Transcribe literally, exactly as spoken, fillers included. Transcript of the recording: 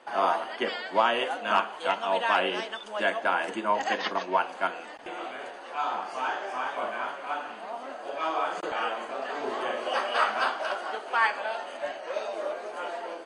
เก็บไว้นะจะเอาไปแจกจ่ายพี่น้องเป็นรางวัลกันซ้ายซ้ายก่อนนะท่านองค์การราชการผู้ใหญ่นะยกป้ายมาแล้ว